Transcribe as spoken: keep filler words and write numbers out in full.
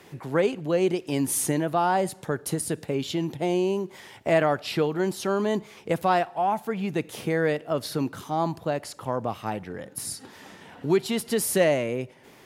great way to incentivize participation paying at our children's sermon if I offer you the carrot of some complex carbohydrates, which is to say,